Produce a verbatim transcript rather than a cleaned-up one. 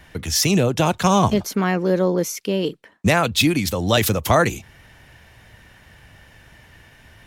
Casino dot com. It's my little escape. Now Judy's the life of the party.